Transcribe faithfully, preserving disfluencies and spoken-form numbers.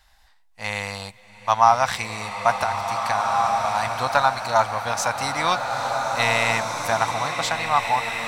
במערכים, בטקטיקה, בעמדות על המגרש, בוורסטיליות, ואנחנו רואים בשנים האחרונות